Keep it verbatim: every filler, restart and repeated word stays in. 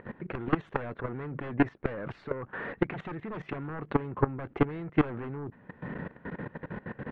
che l'Est è attualmente disperso e che si ritiene sia morto in combattimenti avvenuti